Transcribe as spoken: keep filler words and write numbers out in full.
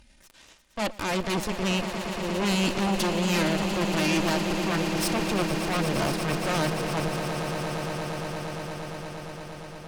But I basically re-engineered the way that the structure of the formula for God